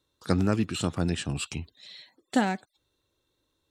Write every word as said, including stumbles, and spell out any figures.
W Skandynawii piszą fajne książki. Tak.